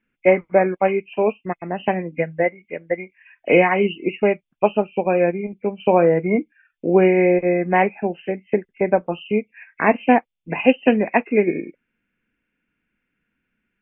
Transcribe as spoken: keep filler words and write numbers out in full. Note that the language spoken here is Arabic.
جايبه الوايت صوص مع مثلا الجمبري الجمبري آه، عايز إيه؟ شويه بصل صغيرين، توم صغيرين، وملح وفلفل كده بسيط. عارفه، بحس ان اكل